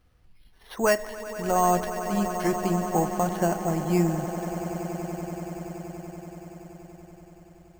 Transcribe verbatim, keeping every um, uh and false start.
Sweat, lard, beef dripping or butter are used.